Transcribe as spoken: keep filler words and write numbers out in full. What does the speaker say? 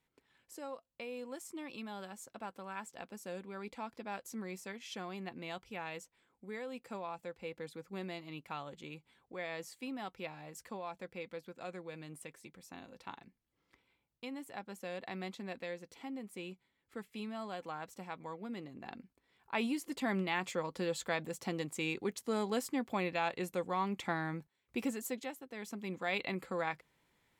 So a listener emailed us about the last episode where we talked about some research showing that male P Is rarely co-author papers with women in ecology, whereas female P Is co-author papers with other women sixty percent of the time. In this episode, I mentioned that there is a tendency for female-led labs to have more women in them. I used the term natural to describe this tendency, which the listener pointed out is the wrong term because it suggests that there is something right and correct